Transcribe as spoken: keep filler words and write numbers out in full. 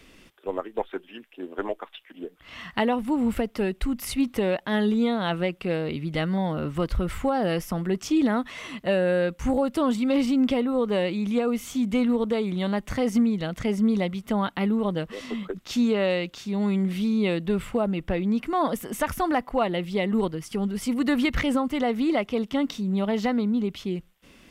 que l'on arrive dans cette ville qui est vraiment particulière. Alors vous, vous faites tout de suite un lien avec, euh, évidemment, votre foi, semble-t-il. Hein. Euh, pour autant, j'imagine qu'à Lourdes, il y a aussi des Lourdais, il y en a treize mille, hein, treize mille habitants à Lourdes qui, euh, qui ont une vie de foi, mais pas uniquement. Ça, ça ressemble à quoi, la vie à Lourdes, si, on, si vous deviez présenter la ville à quelqu'un qui n'y aurait jamais mis les pieds?